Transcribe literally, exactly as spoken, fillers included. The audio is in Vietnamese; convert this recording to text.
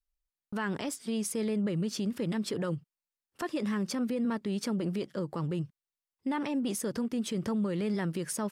Vàng ét gi xê lên bảy mươi chín phẩy năm triệu đồng. Phát hiện hàng trăm viên ma túy trong bệnh viện ở Quảng Bình. Nam em bị Sở Thông tin Truyền thông mời lên làm việc sau